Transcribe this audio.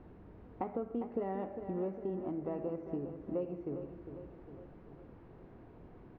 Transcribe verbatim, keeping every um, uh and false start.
Atopiclair, Uracil and Vagisil.